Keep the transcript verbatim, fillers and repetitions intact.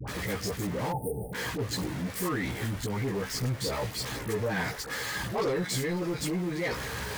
Against the food awful, what's gluten-free, enjoy the rest themselves for that. Others, merely let's move again.